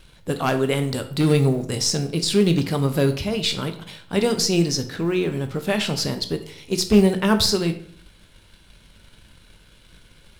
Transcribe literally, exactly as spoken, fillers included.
that I would end up doing all this, and it's really become a vocation. I, I don't see it as a career in a professional sense, but it's been an absolute